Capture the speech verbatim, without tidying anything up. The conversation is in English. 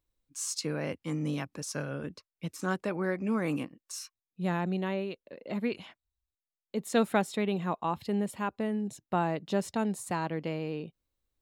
to it in the episode. It's not that we're ignoring it. Yeah, I mean, I every it's so frustrating how often this happens, but just on Saturday,